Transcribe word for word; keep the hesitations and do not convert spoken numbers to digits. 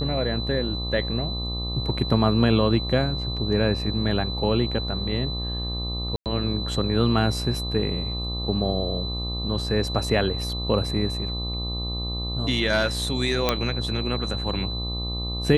una variante del techno, un poquito más melódica, se pudiera decir melancólica también, con sonidos más, este, como, no sé, espaciales, por así decir. ¿No? ¿Y has subido alguna canción a alguna plataforma? Sí,